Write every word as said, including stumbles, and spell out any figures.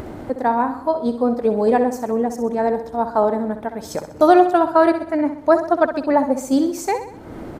de trabajo y contribuir a la salud y la seguridad de los trabajadores de nuestra región. Todos los trabajadores que estén expuestos a partículas de sílice